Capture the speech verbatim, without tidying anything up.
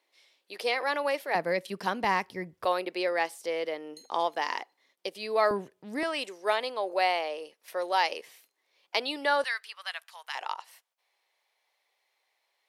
You can't run away forever. If you come back, you're going to be arrested and all of that. If you are really running away for life, and you know there are people that have pulled that off.